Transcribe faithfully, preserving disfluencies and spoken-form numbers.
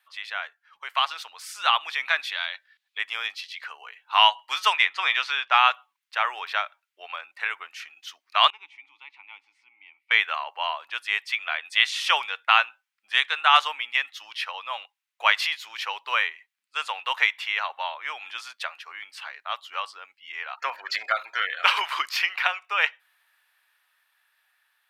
接下来会发生什么事啊？目前看起来雷霆有点岌岌可危。好，不是重点，重点就是大家加入我一下我们 Telegram 群组，然后那个群组再强调一次是免费的，好不好？你就直接进来，你直接秀你的单，你直接跟大家说明天足球那种拐气足球队。那种都可以贴，好不好？因为我们就是讲求运彩，然后主要是 N B A 啦，豆腐金刚队啊，豆腐金刚队。